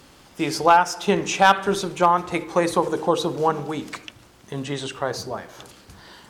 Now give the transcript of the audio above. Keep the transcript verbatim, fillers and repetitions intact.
These last ten chapters of John take place over the course of one week in Jesus Christ's life.